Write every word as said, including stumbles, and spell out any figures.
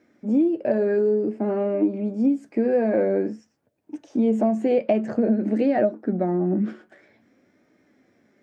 Dit, heu, enfin, ils lui disent que, heu, ce qui est censé être vrai alors que, ben